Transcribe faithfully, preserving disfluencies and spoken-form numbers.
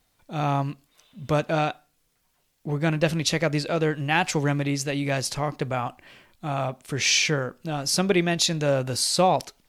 Um, but uh, we're going to definitely check out these other natural remedies that you guys talked about uh, for sure. Uh, somebody mentioned the the salt